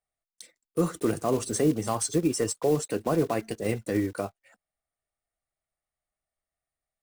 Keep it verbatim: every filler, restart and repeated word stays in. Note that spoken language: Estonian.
Õhtuleht alustas eelmise aasta sügisest koostööd varjupaikade M T Üga.